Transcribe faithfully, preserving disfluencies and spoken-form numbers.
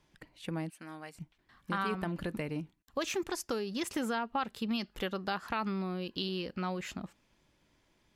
Що мається на увазі? Які а, там критерии? Очень простой. Если зоопарк имеет природоохранную и научную